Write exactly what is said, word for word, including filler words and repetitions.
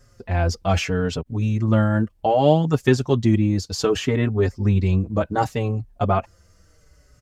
as ushers. We learned all the physical duties associated with leading, but nothing about